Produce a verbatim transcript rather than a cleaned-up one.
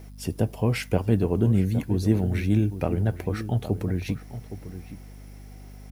Cette approche permet de redonner vie aux évangiles par une approche anthropologique.